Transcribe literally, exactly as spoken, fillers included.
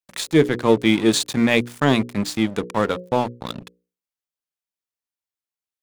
next difficulty is to make Frank conceive the part of Falkland.